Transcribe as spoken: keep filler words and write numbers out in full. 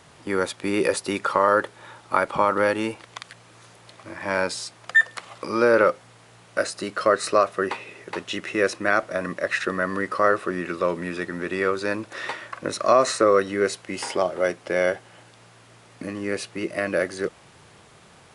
U S B, S D card, iPod ready. It has a little S D card slot for the G P S map and an extra memory card for you to load music and videos in. There's also a U S B slot right there, and U S B and exit.